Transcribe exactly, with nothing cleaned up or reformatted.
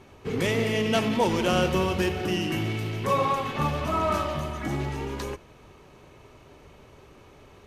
Me he enamorado de ti.